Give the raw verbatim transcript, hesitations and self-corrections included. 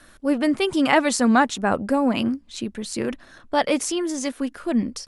"We've been thinking ever so much about going," she pursued, "but it seems as if we couldn't.